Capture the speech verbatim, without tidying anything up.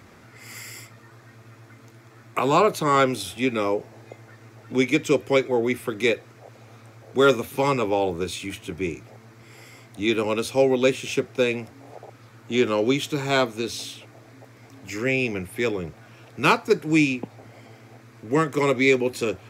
a lot of times, you know, we get to a point where we forget where the fun of all of this used to be. You know, and this whole relationship thing, you know, we used to have this dream and feeling. Not that we weren't going to be able to